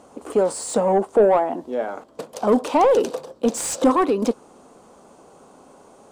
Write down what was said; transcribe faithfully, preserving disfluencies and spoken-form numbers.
It feels so foreign. Yeah. Okay, it's starting to